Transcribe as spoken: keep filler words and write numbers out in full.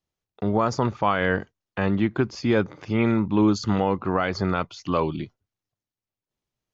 was on fire, and you could see a thin blue smoke rising up slowly.